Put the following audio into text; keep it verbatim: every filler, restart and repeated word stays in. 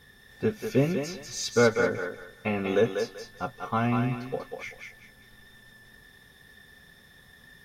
The Vint spurred and lit a pine torch.